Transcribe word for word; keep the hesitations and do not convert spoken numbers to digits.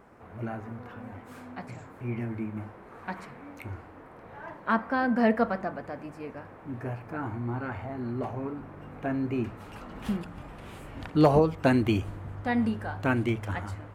मुलाजिम था मैं। अच्छा, पीडब्ल्यूडी में। अच्छा, हाँ। आपका घर का पता बता दीजिएगा। घर का हमारा है लाहौल तंदी। लाहौल तंदी। तंदी का। तंदी का। अच्छा।